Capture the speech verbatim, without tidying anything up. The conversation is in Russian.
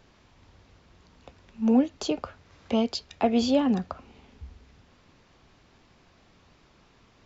мультик пять обезьянок